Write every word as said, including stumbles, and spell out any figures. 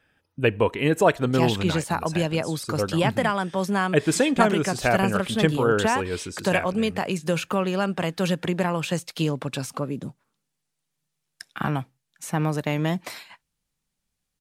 They book it. And it's like the middle ťažký, of the night. Ťažký, že sa objavia úzkosti. So ja teda len poznám napríklad štrnásťročné dievča, ktoré odmieta ísť do školy len preto, že pribralo šesť kíl počas covidu. Áno, samozrejme.